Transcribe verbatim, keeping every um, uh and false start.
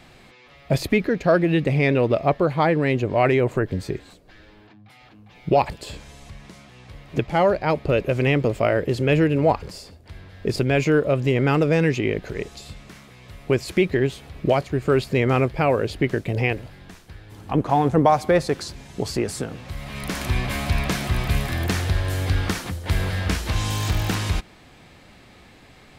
A speaker targeted to handle the upper high range of audio frequencies. Watt. The power output of an amplifier is measured in watts. It's a measure of the amount of energy it creates. With speakers, watts refers to the amount of power a speaker can handle. I'm Colin from Boss Basics. We'll see you soon.